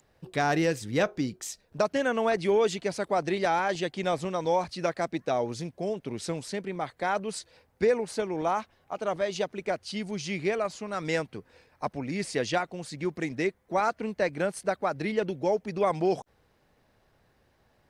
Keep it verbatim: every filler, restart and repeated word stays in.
Bancárias via Pix. Datena, não é de hoje que essa quadrilha age aqui na zona norte da capital. Os encontros são sempre marcados pelo celular através de aplicativos de relacionamento. A polícia já conseguiu prender quatro integrantes da quadrilha do golpe do amor.